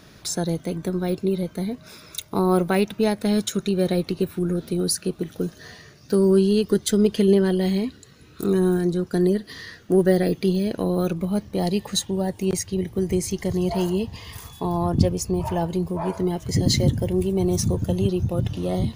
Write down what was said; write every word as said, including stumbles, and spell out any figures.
सा रहता है, एकदम वाइट नहीं रहता है। और वाइट भी आता है, छोटी वैरायटी के फूल होते हैं उसके बिल्कुल। तो ये गुच्छों में खिलने वाला है जो कनेर, वो वैरायटी है और बहुत प्यारी खुशबू आती है इसकी, बिल्कुल देसी कनेर है ये। और जब इसमें फ्लावरिंग होगी तो मैं आपके साथ शेयर करूँगी। मैंने इसको कल ही रिपोर्ट किया है।